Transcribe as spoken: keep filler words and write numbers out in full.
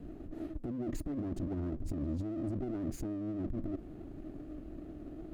And you expect that to go up percentages. It's a bit like saying, you know, people